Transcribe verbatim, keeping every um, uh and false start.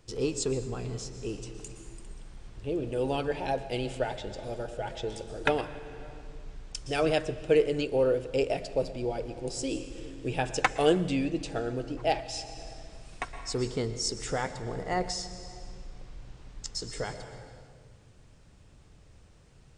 eight, so we have minus eight. Okay, we no longer have any fractions. All of our fractions are gone. Now we have to put it in the order of ax plus by equals c. We have to undo the term with the x. So we can subtract one x, subtract